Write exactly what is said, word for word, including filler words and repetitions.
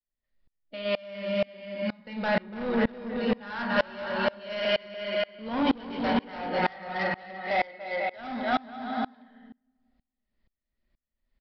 É, não tem barulho, não tem nada, e é longe da cidade, né? Não é perto, não.